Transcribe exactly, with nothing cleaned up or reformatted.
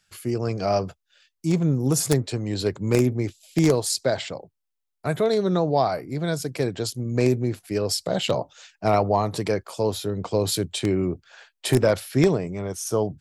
feeling of even listening to music made me feel special. I don't even know why. Even as a kid, it just made me feel special. And I wanted to get closer and closer to, to that feeling. And it's still